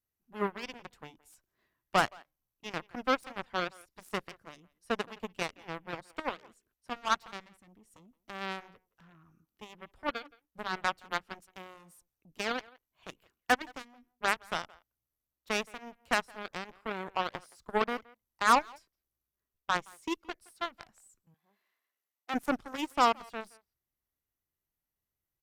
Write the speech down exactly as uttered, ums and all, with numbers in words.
we were reading the tweets, but, you know, conversing with her specifically so that we could get, you know, real stories. So I'm watching M S N B C, and um, the reporter that I'm about to reference is Garrett Haake. Everything wraps up. Jason Kessler and crew are escorted out by Secret Service, mm-hmm. and some police officers